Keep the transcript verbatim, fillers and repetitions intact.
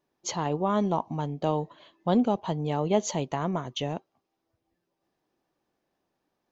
柴灣樂民道搵個朋友一齊打麻雀